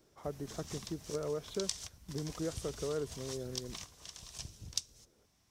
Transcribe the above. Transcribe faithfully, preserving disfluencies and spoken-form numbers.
حد يتحكم فيه بطريقة وحشة ممكن يحصل كوارث يعني.